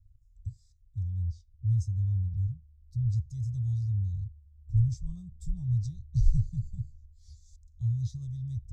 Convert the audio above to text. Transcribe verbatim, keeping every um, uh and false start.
İlginç. Neyse devam ediyorum. Tüm ciddiyeti de bozdum ya. Konuşmanın tüm amacı anlaşılabilmekti.